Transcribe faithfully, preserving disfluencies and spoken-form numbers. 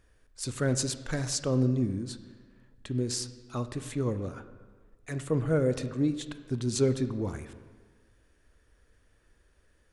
Sir Francis passed on the news to Miss Altifiorla, and from her it had reached the deserted wife.